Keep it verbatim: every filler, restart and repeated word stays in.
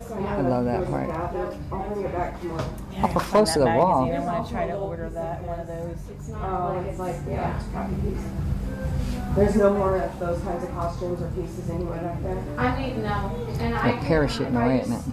I love that part. I'll bring it back tomorrow. Yeah, I'll close to the wall. I want to try to order that one of those. Oh, it's like yeah. There's no more of those kinds of costumes or pieces anywhere like that. I mean, no. And I parachuting away, isn't it?